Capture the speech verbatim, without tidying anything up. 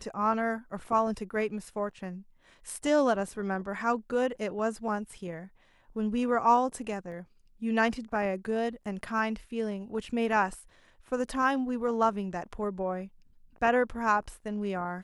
to honor, or fall into great misfortune. Still let us remember how good it was once here, when we were all together, united by a good and kind feeling which made us, for the time we were loving that poor boy, better perhaps than we are.